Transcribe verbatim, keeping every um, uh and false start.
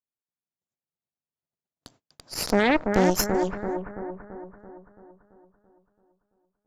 Слов песни.